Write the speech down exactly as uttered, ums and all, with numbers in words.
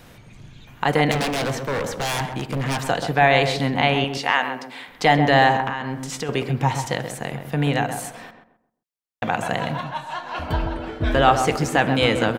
I don't know many other sports where you can have such a variation in age and gender and still be competitive. So for me, that's about sailing. The last six or seven years I've